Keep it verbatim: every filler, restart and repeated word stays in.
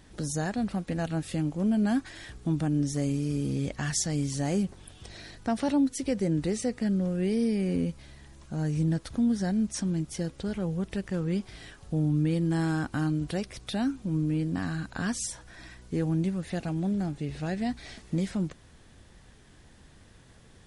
Bizarra ny fampianaran'ny fiangonana momba n'izay asa izay. Tamin'ny faramontsika dia niresaka no hoe inona tokoa moa izany tsy maintsy atao raha ohatra ka hoe omena andraikitra, omena asa eo anivon'ny fiarahamonina ny vehivavy nefa